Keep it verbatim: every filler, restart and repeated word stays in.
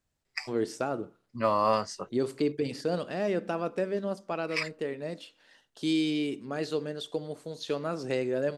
conversado. Nossa. E eu fiquei pensando, é, eu tava até vendo umas paradas na internet que mais ou menos como funcionam as regras, né?